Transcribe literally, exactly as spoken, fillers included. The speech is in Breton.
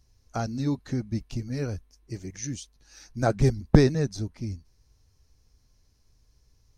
Anezho ket bet kemeret, evel-just, na gempennet zo ken.